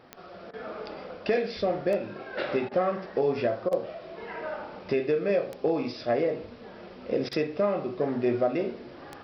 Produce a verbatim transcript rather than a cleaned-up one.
Quelles sont belles tes tentes, ô Jacob, tes demeures, ô Israël. Elles s'étendent comme des vallées,